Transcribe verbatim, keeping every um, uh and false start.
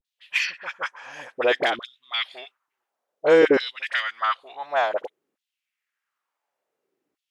บรรยากาศมันมาคุ เออบรรยากาศมันมาคุมากๆ เลย